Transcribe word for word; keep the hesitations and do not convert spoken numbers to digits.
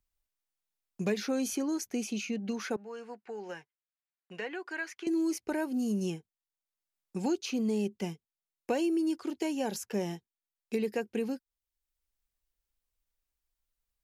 Большое село с тысячей душ обоего пола далеко раскинулось по равнине. Вотчина эта по имени Крутоярская, или как привык